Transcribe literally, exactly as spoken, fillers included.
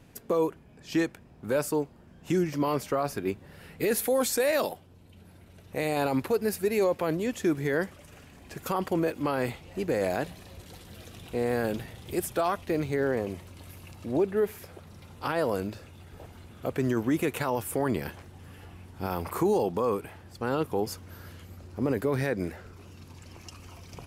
boat, ship, vessel, huge monstrosity, is for sale. And I'm putting this video up on YouTube here to complement my eBay ad. And it's docked in here in Woodruff Island up in Eureka, California. Um, cool boat. It's my uncle's. I'm gonna go ahead and